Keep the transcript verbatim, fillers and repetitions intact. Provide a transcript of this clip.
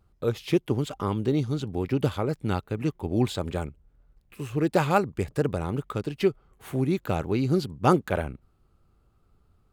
أسۍ چھ تہنٛز آمدنی ہنٛز موجودٕ حالت ناقابل قبول سمجھان تہٕ صورتحال بہتر بناونہٕ خٲطرٕ چھ فوری کاروٲیی ہنٛز منٛگ کران۔